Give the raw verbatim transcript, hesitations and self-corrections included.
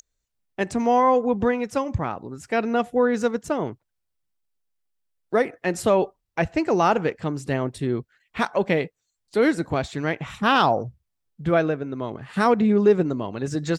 And tomorrow will bring its own problems. It's got enough worries of its own. Right? And so I think a lot of it comes down to, how, okay, so here's the question, right? How do I live in the moment? How do you live in the moment? Is it just